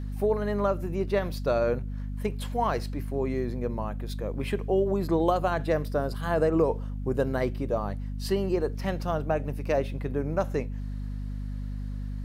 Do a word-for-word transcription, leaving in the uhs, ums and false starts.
fallen in love with your gemstone, think twice before using a microscope. We should always love our gemstones, how they look with the naked eye. Seeing it at ten times magnification can do nothing